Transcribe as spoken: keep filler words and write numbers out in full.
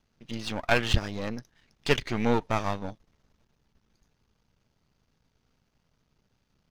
division algérienne quelques mois auparavant.